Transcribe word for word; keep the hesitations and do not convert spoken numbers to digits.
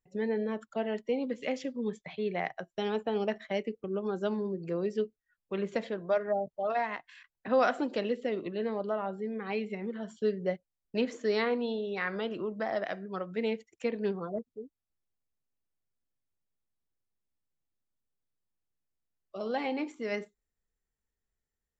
اتمنى انها تتكرر تاني، بس هي شبه مستحيله. اصل انا مثلا ولاد خالاتي كلهم معظمهم اتجوزوا، واللي سافر بره، سواء هو اصلا كان لسه بيقول لنا والله العظيم عايز يعملها الصيف ده، نفسه يعني، عمال يقول بقى قبل ما ربنا يفتكرني وما اعرفش إيه. والله نفسي بس.